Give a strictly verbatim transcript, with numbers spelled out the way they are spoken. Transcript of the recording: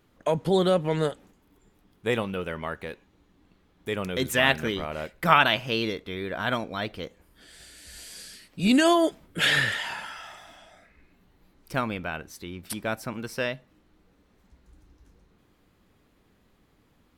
I'll pull it up on the... They don't know their market. They don't know who's exactly. buying their product. God, I hate it, dude. I don't like it. You know... Tell me about it, Steve. You got something to say?